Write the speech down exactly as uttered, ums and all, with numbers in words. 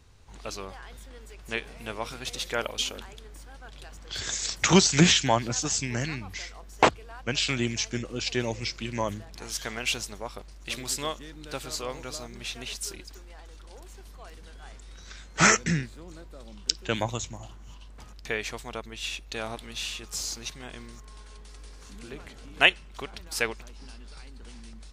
Also, eine ne Wache richtig geil ausschalten. Tu's nicht, Mann, es ist ein Mensch. Menschenleben stehen auf dem Spiel, Mann. Das ist kein Mensch, das ist eine Wache. Ich muss nur dafür sorgen, dass er mich nicht sieht. Der mach es mal. Okay, ich hoffe mal, der hat mich, der hat mich jetzt nicht mehr im Blick. Nein, gut, sehr gut.